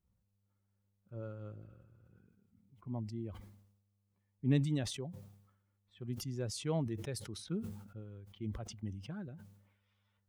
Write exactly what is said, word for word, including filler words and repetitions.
euh, comment dire, une indignation sur l'utilisation des tests osseux, euh, qui est une pratique médicale, hein,